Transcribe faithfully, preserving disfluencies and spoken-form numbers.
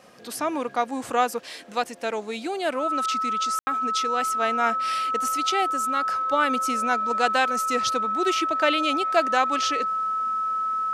Ту самую роковую фразу двадцать второго июня ровно в четыре часа началась война. Эта свеча – это знак памяти и знак благодарности, чтобы будущие поколения никогда больше